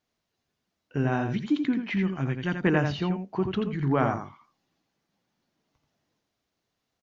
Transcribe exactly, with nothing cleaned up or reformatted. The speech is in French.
La viticulture avec l'appellation Coteaux du Loir.